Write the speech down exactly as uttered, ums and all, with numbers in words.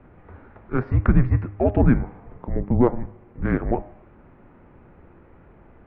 ainsi que des visites en tandem, comme on peut voir derrière moi.